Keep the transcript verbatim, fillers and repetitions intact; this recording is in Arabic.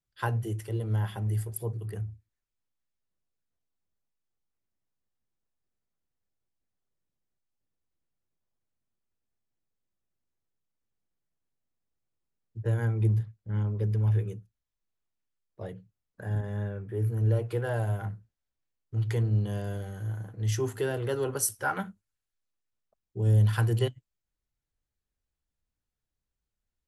حد يتكلم معاه، حد يفضفض له كده. تمام جدا، انا بجد موافق جدا. طيب، آه بإذن الله كده ممكن آه نشوف كده الجدول بس بتاعنا ونحدد لنا.